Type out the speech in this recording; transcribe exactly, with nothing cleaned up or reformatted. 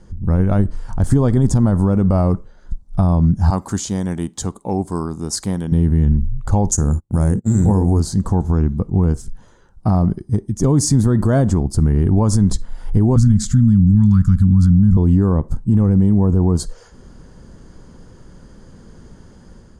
right? I, I feel like anytime I've read about um, how Christianity took over the Scandinavian culture, right, mm. or was incorporated with, um, it, it always seems very gradual to me. It wasn't it wasn't extremely warlike like it was in Middle Europe. You know what I mean? Where there was